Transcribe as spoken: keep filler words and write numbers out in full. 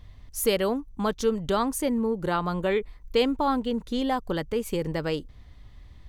செரோங் மற்றும் டாங்சென்மு கிராமங்கள் தெம்பாங்கின் கீலா குலத்தைச் சேர்ந்தவை.